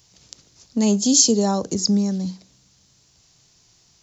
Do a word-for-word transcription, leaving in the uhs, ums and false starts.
найди сериал измены